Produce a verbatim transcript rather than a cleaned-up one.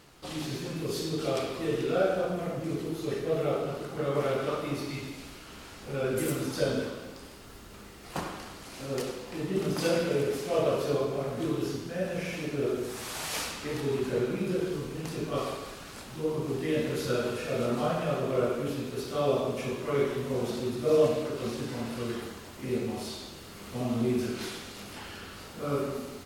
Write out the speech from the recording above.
Simtos simultāti ieģelēti apmēram divi tūkstoši kvadrātmetru, kurā varētu attīstīt uh, ģimenes centru. Uh, ja ģimenes centra ir strādāts jau ar divdesmit mēneši, ir uh, ieguldīt ar līdzekļu, un principā doma būtu ieinteresēta šādā maiņā, lai varētu virzīties tālāk un šo projektu novest līdz galam, protams, izmantojot pieejamos plāna līdzekļus. Uh,